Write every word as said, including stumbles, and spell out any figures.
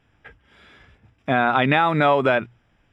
Uh, I now know that